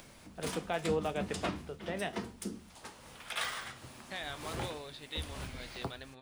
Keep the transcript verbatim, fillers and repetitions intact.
আর একটু কাজেও লাগাতে পারতো, তাই না? হ্যাঁ, আমারও সেটাই মনে হয় যে মানে